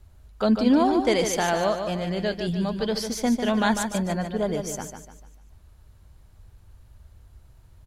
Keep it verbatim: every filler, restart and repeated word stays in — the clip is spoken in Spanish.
Continuó interesado en el erotismo, pero se centró más en la naturaleza.